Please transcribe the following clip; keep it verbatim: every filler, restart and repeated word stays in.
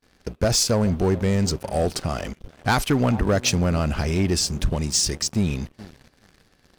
the best-selling boy bands of all time. After One Direction went on hiatus in twenty sixteen,